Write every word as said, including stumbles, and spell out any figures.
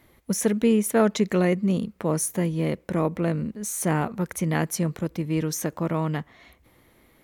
U Srbiji sve očigledniji postaje problem sa vakcinacijom protiv virusa korona.